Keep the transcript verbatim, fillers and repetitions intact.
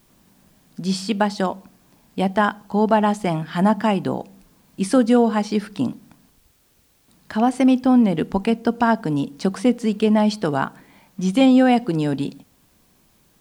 実施場所、矢田高原線花街道、磯城橋付近。川蝉トンネルポケットパークに直接行けない人は、事前予約により